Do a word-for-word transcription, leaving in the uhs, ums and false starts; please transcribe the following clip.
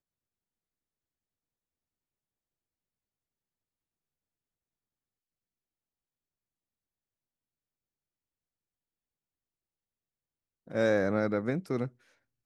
É, não era aventura.